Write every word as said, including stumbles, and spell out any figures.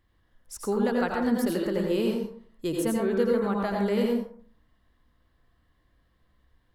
ஸ்கூல்ல கட்டணம் செலுத்தலையே, எக்ஸாம் எழுத விட மாட்டாங்களே.